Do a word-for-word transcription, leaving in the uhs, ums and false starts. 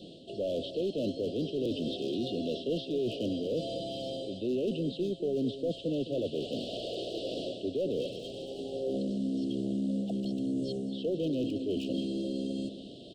by state and provincial agencies in association with the Agency for Instructional Television. Together, serving education.